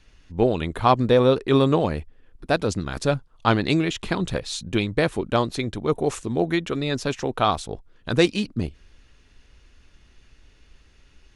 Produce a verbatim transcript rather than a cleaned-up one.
Born in Carbondale, Illinois. But that doesn't matter. I'm an English countess, doing barefoot dancing to work off the mortgage on the ancestral castle. And they eat me.